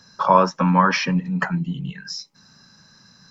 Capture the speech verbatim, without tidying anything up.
cause the Martian inconvenience.